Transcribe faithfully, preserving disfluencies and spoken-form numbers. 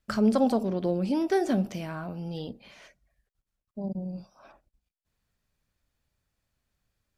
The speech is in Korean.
감정적으로 너무 힘든 상태야, 언니. 어,